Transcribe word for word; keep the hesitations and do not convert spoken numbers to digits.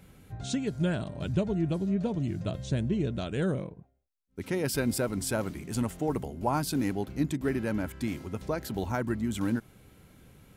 See it now at w w w dot sandia dot aero. The K S N seven seventy is an affordable, W A S-enabled integrated M F D with a flexible hybrid user interface.